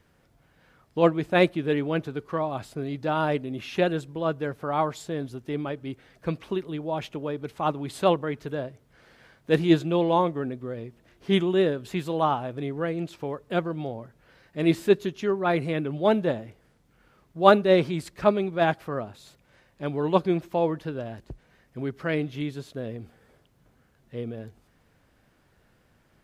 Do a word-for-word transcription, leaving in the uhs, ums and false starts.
Lord, we thank you that he went to the cross and he died and he shed his blood there for our sins that they might be completely washed away. But Father, we celebrate today that he is no longer in the grave. He lives, he's alive, and he reigns forevermore. And he sits at your right hand, and one day, one day he's coming back for us. And we're looking forward to that. And we pray in Jesus' name, amen.